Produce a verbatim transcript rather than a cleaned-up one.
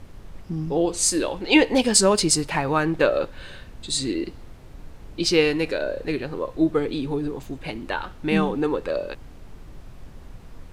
嗯、哦，是哦，因为那个时候其实台湾的，就是一些那个那个叫什么 Uber E 或者什么 Food Panda 没有那么的。嗯